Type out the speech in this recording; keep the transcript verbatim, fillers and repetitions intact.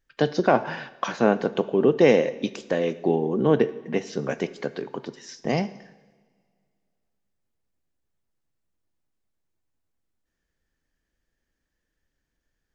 二つが重なったところで、生きた英語のレ、レッスンができたということですね。